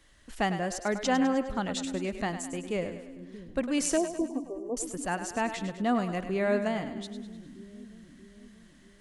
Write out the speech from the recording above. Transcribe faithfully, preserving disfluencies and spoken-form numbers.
Offenders are generally punished for the offense they give, but we so frequently miss the satisfaction of knowing that we are avenged.